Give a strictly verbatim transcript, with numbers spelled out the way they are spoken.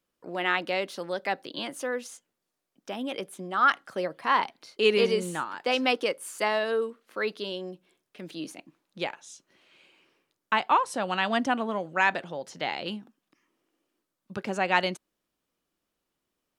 when I go to look up the answers, dang it, it's not clear cut. It is, it is not. They make it so freaking confusing. Yes. I also, when I went down a little rabbit hole today, because I got into